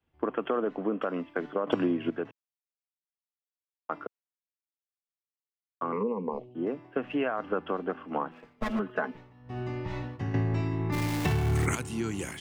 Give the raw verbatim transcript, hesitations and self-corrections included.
Purtător de cuvânt al Inspectoratului Județean în luna martie să fie arzător de frumoase. La mulți ani! Radio Iași.